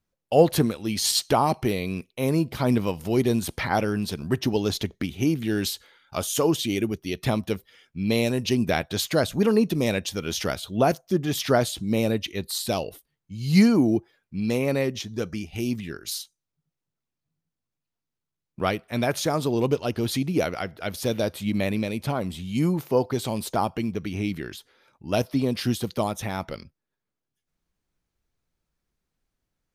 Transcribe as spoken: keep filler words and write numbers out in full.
ultimately stopping any kind of avoidance patterns and ritualistic behaviors associated with the attempt of managing that distress. We don't need to manage the distress. Let the distress manage itself. You manage the behaviors, right? And that sounds a little bit like O C D. I've, I've, I've said that to you many, many times. You focus on stopping the behaviors. Let the intrusive thoughts happen.